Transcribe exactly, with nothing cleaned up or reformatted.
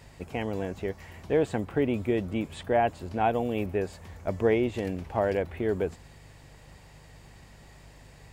The camera lens here, there are some pretty good deep scratches, not only this abrasion part up here, but